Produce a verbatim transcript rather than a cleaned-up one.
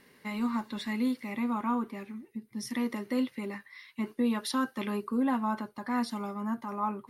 Juhatuse liige Revo Raudjärv ütles reedel Delfile, et püüab saatelõigu üle vaadata käesoleva nädala alguses.